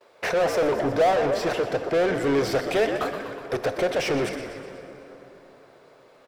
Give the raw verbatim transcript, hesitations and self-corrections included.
נכנס לנקודה אם צריך לטפל ולזקק את הקטע של